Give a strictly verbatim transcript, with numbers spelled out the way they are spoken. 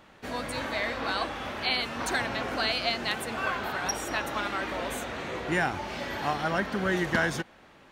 We'll do very well in tournament play, and that's important for us. That's one of our goals. Yeah, uh, I like the way you guys are